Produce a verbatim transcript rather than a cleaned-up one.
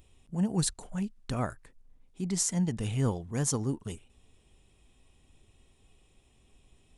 When it was quite dark, he descended the hill resolutely.